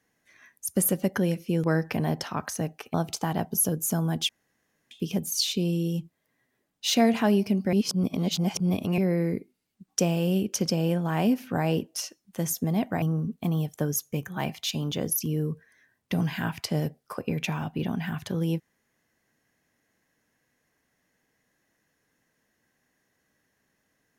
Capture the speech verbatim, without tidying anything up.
Specifically, if you work in a toxic, I loved that episode so much because she shared how you can bring in your day-to-day life right this minute, right? Any of those big life changes. You don't have to quit your job. You don't have to leave.